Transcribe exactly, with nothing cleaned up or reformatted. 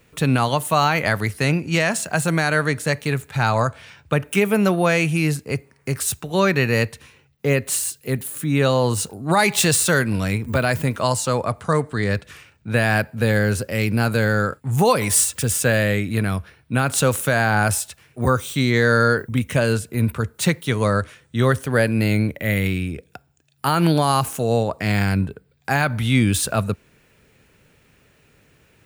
to nullify everything, yes, as a matter of executive power, but given the way he's e- exploited it, it's it feels righteous, certainly, but I think also appropriate that there's another voice to say, you know, not so fast. We're here because, in particular, you're threatening a unlawful and abuse of the